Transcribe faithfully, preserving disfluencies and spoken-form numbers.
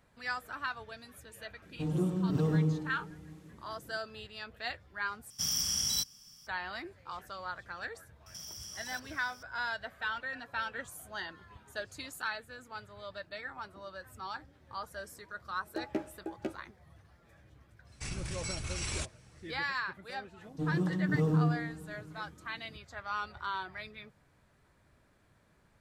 We also have a women's specific piece called the Bridgetown. Also medium fit, round styling, also a lot of colors. And then we have uh, the Founder and the Founder Slim. So two sizes, one's a little bit bigger, one's a little bit smaller. Also super classic, simple design. Yeah, we have tons of different colors. There's about ten in each of them, um, ranging